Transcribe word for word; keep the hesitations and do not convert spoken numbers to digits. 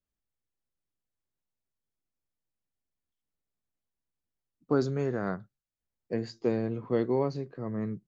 Pues mira, este, el juego básicamente